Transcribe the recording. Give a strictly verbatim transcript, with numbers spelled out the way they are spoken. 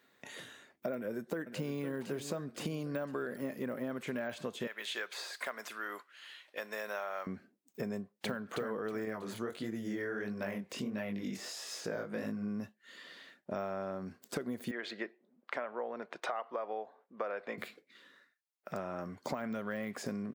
I don't know, the thirteen or there's some teen number, you know, amateur national championships coming through, and then um, and then turned pro turn, early. Turn. I was rookie of the year in nineteen ninety-seven. Um, took me a few years to get kind of rolling at the top level, but I think um, climbed the ranks and